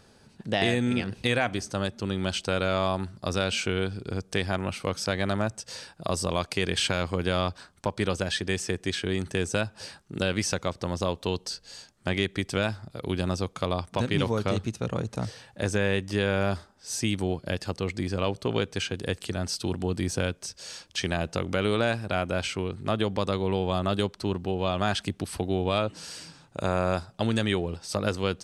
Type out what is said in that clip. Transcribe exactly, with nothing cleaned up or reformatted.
De én, igen. Én rábíztam egy tuningmesterre a, az első té hármas Volkswagenemet, azzal a kéréssel, hogy a papírozási részét is ő intézze, de visszakaptam az autót megépítve, ugyanazokkal a papírokkal. De mi volt építve rajta? Ez egy uh, szívó egy hatos dízelautó volt, és egy egy kilenc turbó dízelt csináltak belőle, ráadásul nagyobb adagolóval, nagyobb turbóval, más kipufogóval, uh, amúgy nem jól, szóval ez volt